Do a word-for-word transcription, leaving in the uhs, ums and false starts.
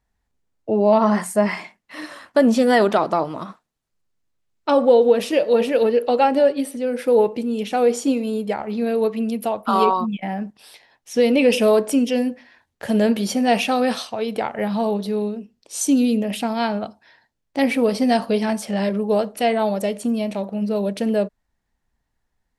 哇塞，那你现在有找到吗？啊，我我是我是我就我刚刚就意思就是说我比你稍微幸运一点儿，因为我比你早毕业一哦，年，所以那个时候竞争可能比现在稍微好一点儿，然后我就幸运的上岸了。但是我现在回想起来，如果再让我在今年找工作，我真的